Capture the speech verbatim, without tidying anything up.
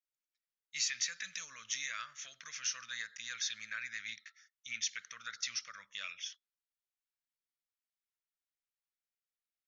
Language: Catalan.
Llicenciat en teologia, fou professor de llatí al Seminari de Vic i inspector d'arxius parroquials.